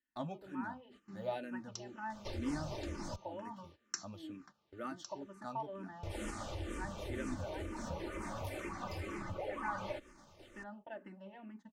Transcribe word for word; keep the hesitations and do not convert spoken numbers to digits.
ꯑꯃꯨꯛ ꯍꯟꯅ ꯗꯌꯥꯅꯟꯗꯕꯨ ꯃꯤꯌꯥꯝꯅ ꯀꯧꯅꯈꯤ ꯑꯃꯁꯨꯡ ꯔꯥꯖꯀꯣꯠ ꯀꯥꯡꯂꯨꯞꯅ ꯏꯔꯝꯗ